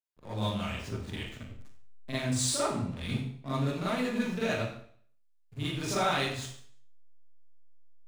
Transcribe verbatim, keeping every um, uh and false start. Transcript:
alumni association. And suddenly, on the night of his death, he decides